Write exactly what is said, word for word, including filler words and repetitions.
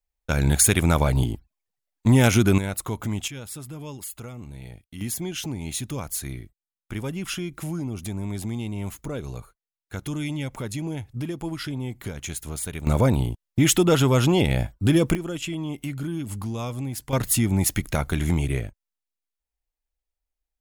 тальных соревнований. Неожиданный отскок мяча создавал странные и смешные ситуации, приводившие к вынужденным изменениям в правилах, которые необходимы для повышения качества соревнований и, что даже важнее, для превращения игры в главный спортивный спектакль в мире.